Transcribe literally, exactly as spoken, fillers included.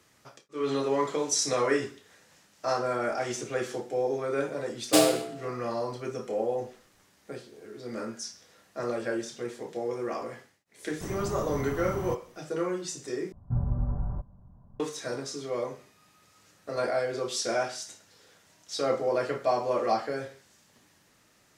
There was another one called Snowy, and uh, I used to play football with it, and it used to like, run around with the ball. Like, it was immense. And like I used to play football with a rabbit. fifteen wasn't that long ago, but I don't know what I used to do. I love tennis as well. And like I was obsessed. So I bought like a Babolat racket.